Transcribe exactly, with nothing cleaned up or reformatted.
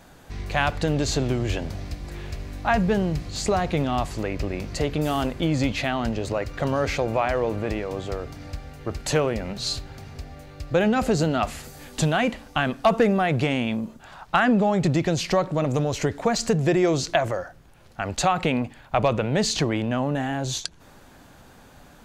Captain Disillusion. I've been slacking off lately, taking on easy challenges like commercial viral videos or reptilians. But enough is enough. Tonight, I'm upping my game. I'm going to deconstruct one of the most requested videos ever. I'm talking about the mystery known as